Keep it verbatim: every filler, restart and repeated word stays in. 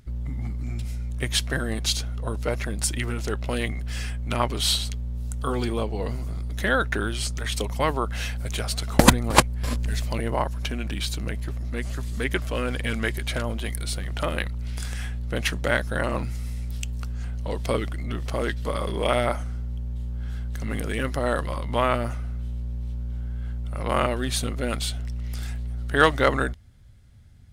experienced or veterans, even if they're playing novice early level characters, they're still clever. Adjust accordingly. There's plenty of opportunities to make your make your make it fun and make it challenging at the same time. Venture background or public public blah blah. Coming of the Empire blah blah blah. blah recent events. Imperial Governor